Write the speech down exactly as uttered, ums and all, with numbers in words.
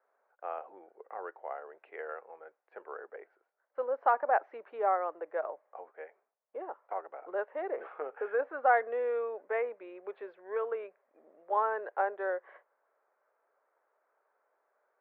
uh, who are requiring care on a temporary basis. So let's talk about C P R on the go. Okay. Yeah. Talk about it. Let's hit it. Because this is our new baby, which is really one under